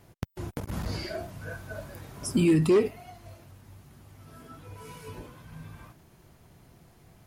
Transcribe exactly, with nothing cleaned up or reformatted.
You did?